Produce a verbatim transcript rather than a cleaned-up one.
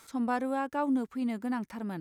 सम्बारूआ गावनो फैनो गोनांथारमोन.